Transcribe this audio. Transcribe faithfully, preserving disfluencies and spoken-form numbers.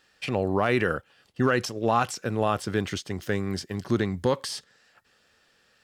writer. He writes lots and lots of interesting things, including books.